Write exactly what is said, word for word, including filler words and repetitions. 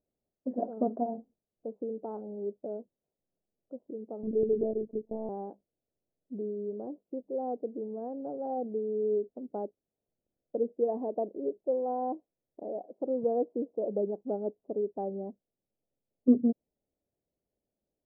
Pusat uh, kota. Ke Simpang gitu. Ke Simpang dulu baru kita di masjid lah atau di mana lah, di tempat peristirahatan itulah. Kayak seru banget sih, kayak banyak banget ceritanya. Mm-mm.